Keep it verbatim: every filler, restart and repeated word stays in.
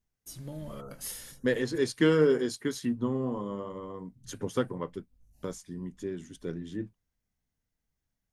Effectivement, euh, Mais est-ce est-ce que, est-ce que sinon, euh, c'est pour ça qu'on va peut-être pas se limiter juste à l'Égypte,